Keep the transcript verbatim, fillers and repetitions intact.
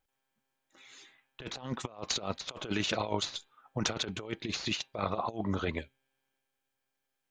Der Tankwart sah zottelig aus und hatte deutlich sichtbare Augenringe.